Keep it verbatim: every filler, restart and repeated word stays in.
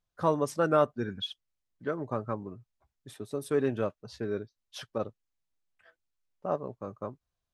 kalmasına ne ad verilir? Biliyor musun kankam bunu? İstiyorsan söyleyeyim cevapla şeyleri, şıkları. Tamam kankam.